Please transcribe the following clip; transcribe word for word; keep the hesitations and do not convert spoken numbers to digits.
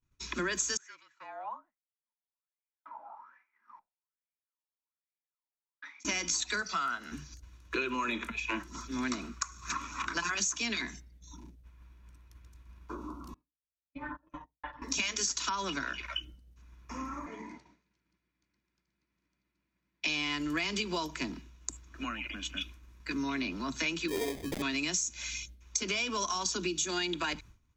Maritza Silva Farrell, Ted Skirpon. Good morning, Commissioner. Good morning. Lara Skinner. Candace Tolliver. And Randy Wolkin. Good morning, Commissioner. Good morning. Well, thank you all for joining us. Today we'll also be joined by